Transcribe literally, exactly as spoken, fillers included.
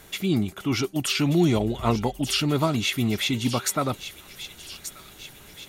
Świń, którzy utrzymują albo utrzymywali świnie w siedzibach stada